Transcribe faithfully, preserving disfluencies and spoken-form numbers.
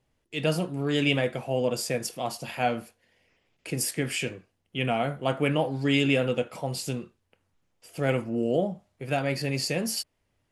it doesn't really make a whole lot of sense for us to have conscription, you know? Like we're not really under the constant threat of war, if that makes any sense.